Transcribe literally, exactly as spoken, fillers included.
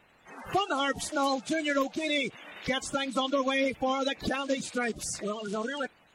From Harpsnell, Junior O'Keefe gets things underway for the County Stripes. Well, it was a really